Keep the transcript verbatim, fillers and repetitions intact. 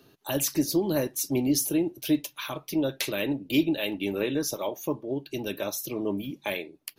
Als Gesundheitsministerin tritt Hartinger-Klein gegen ein generelles Rauchverbot in der Gastronomie ein.